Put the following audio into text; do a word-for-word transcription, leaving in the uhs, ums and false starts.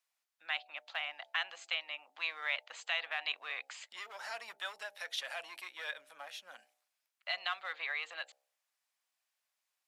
making a plan, understanding where we're at, the state of our networks. Yeah, well, how do you build that picture? How do you get your information in? A number of areas, and it's